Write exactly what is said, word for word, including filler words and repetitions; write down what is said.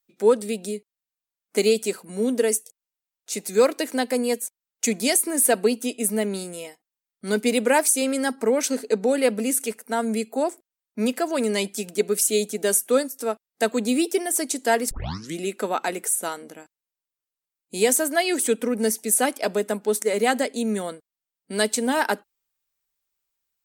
и подвиги. В-третьих, мудрость. В-четвертых, наконец, чудесные события и знамения. Но перебрав все имена прошлых и более близких к нам веков, никого не найти, где бы все эти достоинства так удивительно сочетались в великого Александра. И я сознаю всю трудность писать об этом после ряда имен, начиная от